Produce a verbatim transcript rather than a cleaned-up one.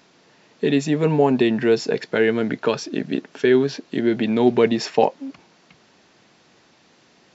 IT is even more dangerous experiment because if IT fails IT will be nobody's fault